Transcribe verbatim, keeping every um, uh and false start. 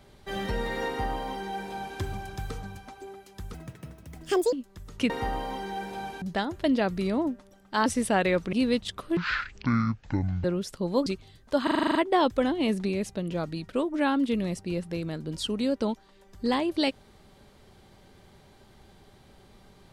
ਹਾਂਜੀ ਕਿੱਦਾਂ ਪੰਜਾਬੀਓ ਅਸੀਂ ਸਾਰੇ ਆਪਣੀ ਵਿੱਚ ਖੁਸ਼ ਦਰੁਸਤ ਹੋਵੋ ਜੀ। ਤੁਹਾਡਾ ਆਪਣਾ S B S Punjabi programme ਜਿਹਨੂੰ ਐਸ ਬੀ ਐਸ ਦੇ ਮੈਲਬਨ ਸਟੂਡੀਓ ਤੋਂ ਲਾਈਵ ਲੈਕ